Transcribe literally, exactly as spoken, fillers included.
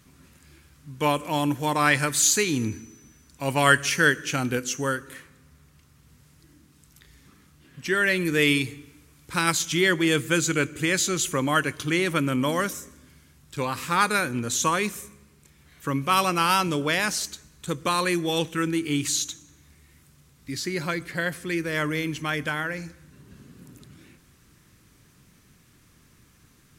but on what I have seen of our church and its work. During the past year, we have visited places from Ardaclave in the north to Ahada in the south, from Ballina in the west to Ballywalter in the east. Do you see how carefully they arrange my diary?